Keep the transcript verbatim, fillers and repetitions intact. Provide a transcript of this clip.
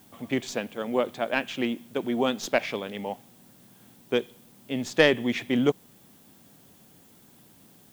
computer center and worked out actually that we weren't special anymore, that instead we should be looking